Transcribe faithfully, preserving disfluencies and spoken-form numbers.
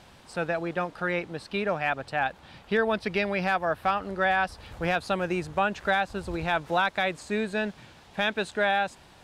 so that we don't create mosquito habitat. Here once again we have our fountain grass, we have some of these bunch grasses, we have black-eyed Susan, pampas grass,